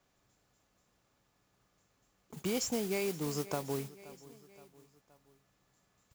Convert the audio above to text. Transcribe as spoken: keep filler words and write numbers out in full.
песня я иду за тобой